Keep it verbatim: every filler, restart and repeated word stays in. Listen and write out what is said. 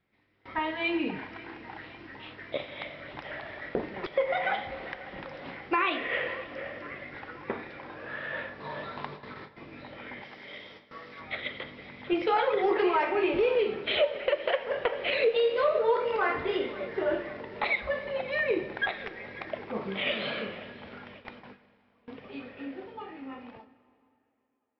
Hi, baby. Bye. He's sort of walking like, what are you doing? He's not walking like this. What's he doing? He's, he's